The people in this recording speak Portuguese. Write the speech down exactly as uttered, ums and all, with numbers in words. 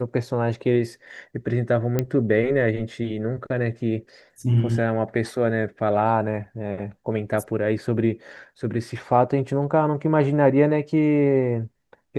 um personagem que eles representavam muito bem, né? A gente nunca, né, que fosse Sim, uma pessoa, né, falar, né, é, comentar por aí sobre, sobre esse fato, a gente nunca, nunca imaginaria, né, que,